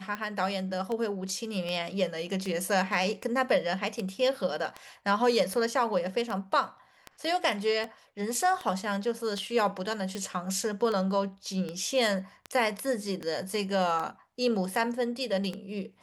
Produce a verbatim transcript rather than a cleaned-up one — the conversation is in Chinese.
韩寒导演的《后会无期》里面演的一个角色，还跟他本人还挺贴合的，然后演出的效果也非常棒。所以我感觉人生好像就是需要不断的去尝试，不能够仅限在自己的这个一亩三分地的领域。